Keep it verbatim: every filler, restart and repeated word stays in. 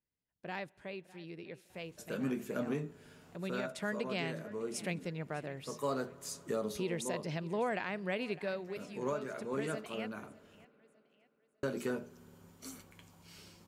But I have prayed for you that your faith may not fail. And when you have turned again, strengthen your brothers. Peter said to him, Lord, I am ready to go with you both to prison and